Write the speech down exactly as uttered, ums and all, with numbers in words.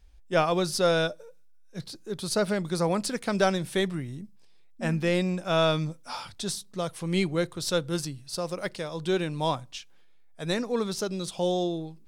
Yeah, I was, uh, it, it was so funny because I wanted to come down in February and then um, just like for me, work was so busy. So I thought, okay, I'll do it in March. And then all of a sudden this whole